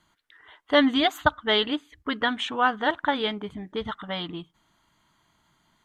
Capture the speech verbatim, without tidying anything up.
Tamedyazt taqbaylit tewwi-d amecwar d alqayan di tmetti taqbaylit.